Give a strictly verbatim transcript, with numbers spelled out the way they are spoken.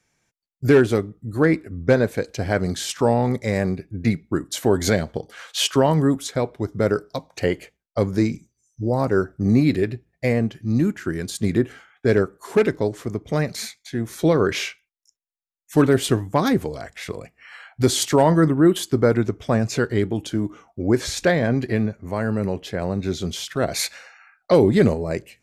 There's a great benefit to having strong and deep roots. For example, strong roots help with better uptake of the water needed and nutrients needed that are critical for the plants to flourish, for their survival, actually. The stronger the roots, the better the plants are able to withstand environmental challenges and stress. Oh, you know, like